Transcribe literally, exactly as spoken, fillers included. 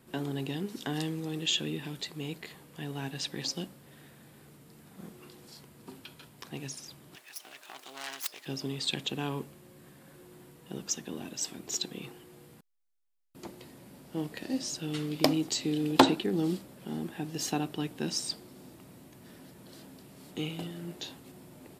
Ellen again. I'm going to show you how to make my lattice bracelet. Um, I guess, like I said, I call it the lattice because when you stretch it out, it looks like a lattice fence to me. Okay, so you need to take your loom, um, have this set up like this, and